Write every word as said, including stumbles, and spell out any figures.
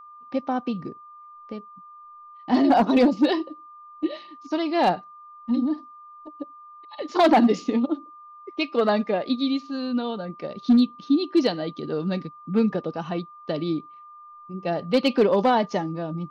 ペッパーピッグ。ペわかりますそれが、そうなんですよ。結構なんか、イギリスのなんか皮肉、皮肉じゃないけど、なんか文化とか入ったり、なんか出てくるおばあちゃんがめっ